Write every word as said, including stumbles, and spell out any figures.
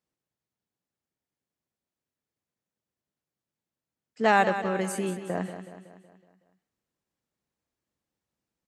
Claro, pobrecita.